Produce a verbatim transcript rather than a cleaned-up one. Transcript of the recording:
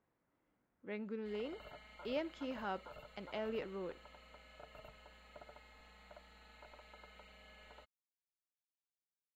Rangoon Lane, A M K Hub, and Elliott Road.